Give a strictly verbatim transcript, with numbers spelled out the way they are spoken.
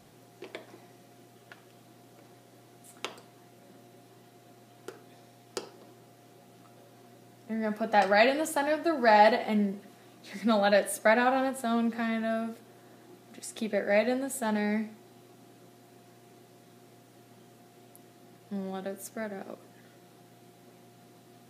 You're going to put that right in the center of the red, and you're going to let it spread out on its own, kind of. Just keep it right in the center. And let it spread out.